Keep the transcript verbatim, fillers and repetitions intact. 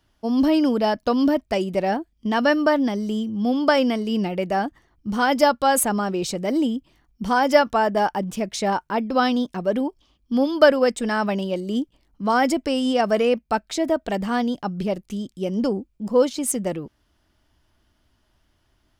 ಒಂಬೈನೂರ ತೊಂಬತ್ತೈದರ ನವೆಂಬರ್‌ನಲ್ಲಿ ಮುಂಬೈನಲ್ಲಿ ನಡೆದ ಭಾಜಪ ಸಮಾವೇಶದಲ್ಲಿ, ಭಾಜಪದ ಅಧ್ಯಕ್ಷ ಅಡ್ವಾಣಿ ಅವರು ಮುಂಬರುವ ಚುನಾವಣೆಯಲ್ಲಿ ವಾಜಪೇಯಿ ಅವರೇ ಪಕ್ಷದ ಪ್ರಧಾನಿ ಅಭ್ಯರ್ಥಿ ಎಂದು ಘೋಷಿಸಿದರು.